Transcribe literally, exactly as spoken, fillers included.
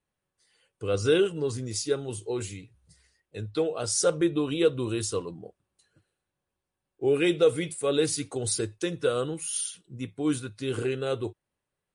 Prazer, nós iniciamos hoje, então, a sabedoria do rei Salomão. O rei David falece com setenta anos, depois de ter reinado